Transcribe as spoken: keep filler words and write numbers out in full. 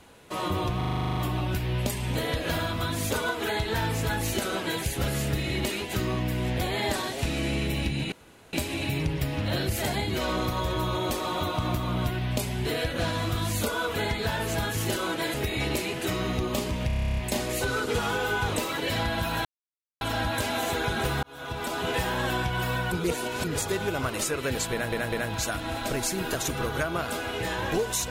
El Ministerio El Amanecer de la Esperanza presenta su programa Voz